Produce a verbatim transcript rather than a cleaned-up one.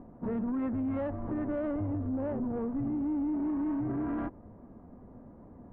that with yesterday's memories